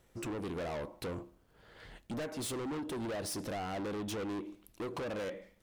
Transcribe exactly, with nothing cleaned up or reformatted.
trentuno virgola otto. I dati sono molto diversi tra le regioni e occorre